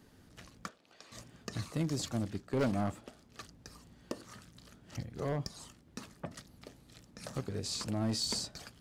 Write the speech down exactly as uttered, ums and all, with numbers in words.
I think this is going to be good enough. Here you go. Look at this nice